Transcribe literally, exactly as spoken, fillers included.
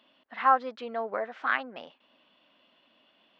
But how did you know where to find me?